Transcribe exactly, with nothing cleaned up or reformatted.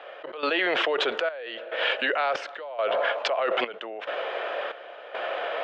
You're believing for today, you ask God to open the door.